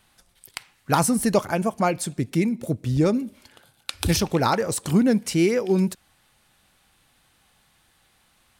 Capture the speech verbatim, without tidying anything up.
Lass uns die doch einfach mal zu Beginn probieren. Eine Schokolade aus grünem Tee und